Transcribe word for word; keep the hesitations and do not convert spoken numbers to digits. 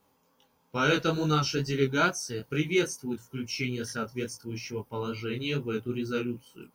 Поэтому наша делегация приветствует включение соответствующего положения в эту резолюцию.